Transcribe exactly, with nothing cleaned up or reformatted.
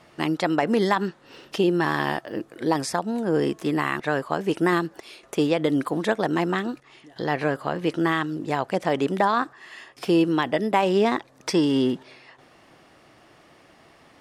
một nghìn chín trăm bảy mươi lăm, khi mà làn sóng người tị nạn rời khỏi Việt Nam, thì gia đình cũng rất là may mắn là rời khỏi Việt Nam vào cái thời điểm đó. Khi mà đến đây á, thì